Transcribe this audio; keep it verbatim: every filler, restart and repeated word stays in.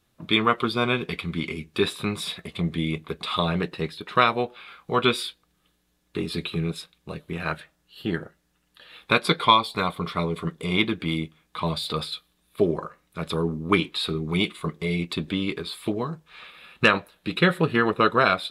being represented. It can be a distance, it can be the time it takes to travel, or just basic units like we have here. That's a cost now from traveling from A to B costs us four. That's our weight. So the weight from A to B is four. Now, be careful here with our graphs.